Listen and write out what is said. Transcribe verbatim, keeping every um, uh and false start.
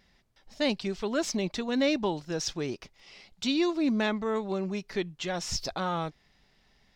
Thank you for listening to Enabled this week. Do you remember when we could just uh,